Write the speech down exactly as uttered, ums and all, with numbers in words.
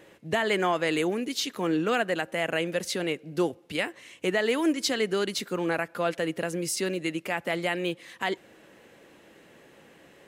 dalle nove alle undici con l'Ora della Terra in versione doppia e dalle undici alle dodici con una raccolta di trasmissioni dedicate agli anni... Agli...